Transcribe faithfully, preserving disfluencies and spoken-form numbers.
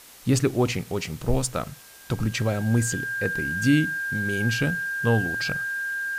Если очень-очень просто, то ключевая мысль этой идеи – меньше, но лучше.